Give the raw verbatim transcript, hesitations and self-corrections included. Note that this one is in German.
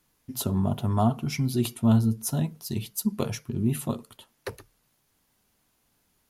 Zur mathematischen Sichtweise zeigt sich zum Beispiel wie folgt.